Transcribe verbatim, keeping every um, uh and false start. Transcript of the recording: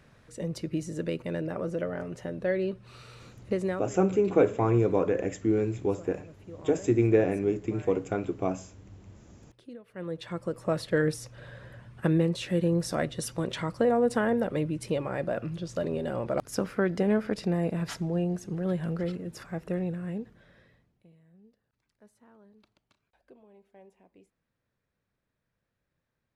and two pieces of bacon, and that was at around ten thirty. It is now. But something quite funny about that experience was that just sitting there and waiting for the time to pass. Keto-friendly chocolate clusters. I'm menstruating, so I just want chocolate all the time. That may be T M I, but I'm just letting you know. But so for dinner for tonight, I have some wings. I'm really hungry. It's five thirty-nine, and a salad. Good morning, friends. Happy.